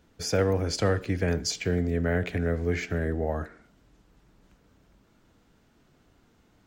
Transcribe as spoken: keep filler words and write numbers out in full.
Several historic events during the American Revolutionary War.